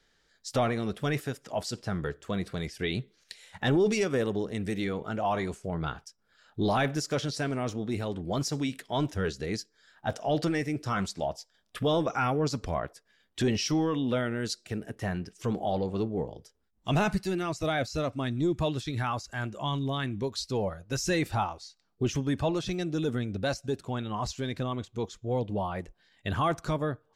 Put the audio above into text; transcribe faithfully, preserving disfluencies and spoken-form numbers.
starting on the twenty-fifth of September twenty twenty-three, and will be available in video and audio format. Live discussion seminars will be held once a week on Thursdays at alternating time slots, twelve hours apart, to ensure learners can attend from all over the world. I'm happy to announce that I have set up my new publishing house and online bookstore, The Safe House, which will be publishing and delivering the best Bitcoin and Austrian economics books worldwide in hardcover,